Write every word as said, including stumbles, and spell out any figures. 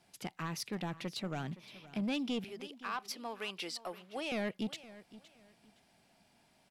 to ask your doctor to run, and then give you the optimal ranges of where each